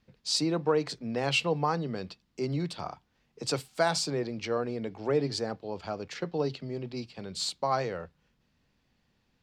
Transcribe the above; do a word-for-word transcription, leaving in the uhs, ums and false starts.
Cedar Breaks National Monument in Utah. It's a fascinating journey and a great example of how the triple A community can inspire